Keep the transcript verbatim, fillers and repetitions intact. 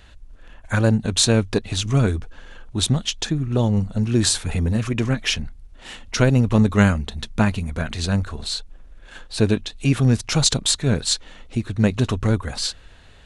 Alan observed that his robe was much too long and loose for him in every direction, trailing upon the ground and bagging about his ankles, so that even with trussed-up skirts he could make little progress.